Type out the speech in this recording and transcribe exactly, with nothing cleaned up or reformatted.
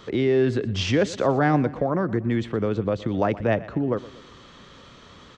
is just around the corner. Good news for those of us who like that cooler.